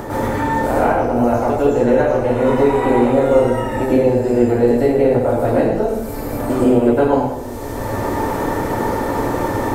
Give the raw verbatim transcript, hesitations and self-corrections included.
Claro, como una factotelera, porque hay gente que viene por, que viene de diferentes departamentos y nos metemos